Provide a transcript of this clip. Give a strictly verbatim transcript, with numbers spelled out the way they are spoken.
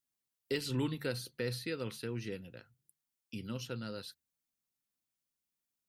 És l'única espècie del seu gènere, i no se n'ha descrit.